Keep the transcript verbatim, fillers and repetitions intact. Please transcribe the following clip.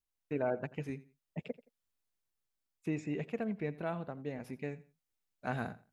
Sí, la verdad es que sí. Es que, sí, sí, es que era mi primer trabajo también, así que, ajá.